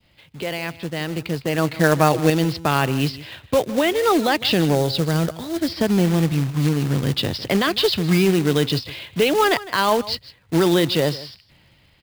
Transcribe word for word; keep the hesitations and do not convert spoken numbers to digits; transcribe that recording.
get after them because they don't care about women's bodies. But when an election rolls around, all of a sudden they want to be really religious. And not just really religious. They want to out religious